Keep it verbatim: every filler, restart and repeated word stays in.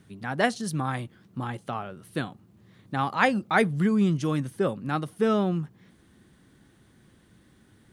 Now, that's just my my thought of the film. Now, I, I really enjoyed the film. Now, the film...